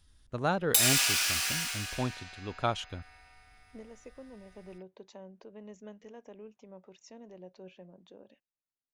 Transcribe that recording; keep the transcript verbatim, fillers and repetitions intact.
The latter answered something and pointed to Lukashka. Nella seconda metà dell'Ottocento venne smantellata l'ultima porzione della torre maggiore.